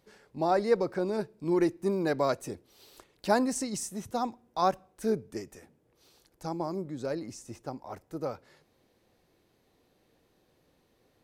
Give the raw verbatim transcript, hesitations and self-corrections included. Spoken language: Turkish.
Maliye Bakanı Nurettin Nebati. Kendisi istihdam arttı dedi. Tamam, güzel, istihdam arttı da